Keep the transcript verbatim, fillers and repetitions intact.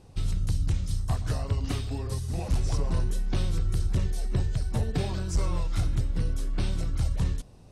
I gotta live with a one time.